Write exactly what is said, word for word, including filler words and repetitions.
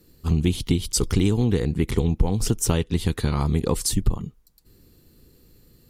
waren wichtig zur Klärung der Entwicklung bronzezeitlicher Keramik auf Zypern.